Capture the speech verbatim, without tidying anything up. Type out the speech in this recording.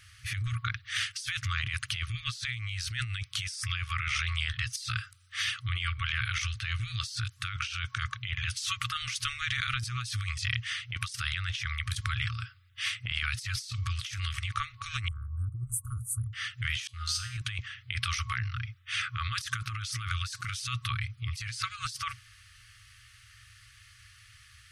Фигурка. Светлые редкие волосы, неизменно кислое выражение лица. У нее были желтые волосы, так же, как и лицо, потому что Мэри родилась в Индии и постоянно чем-нибудь болела. Ее отец был чиновником колониальной администрации, вечно занятый и тоже больной. А мать, которая славилась красотой, интересовалась только